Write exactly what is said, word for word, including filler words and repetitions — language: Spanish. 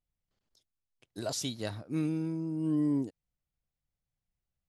La silla. Mm,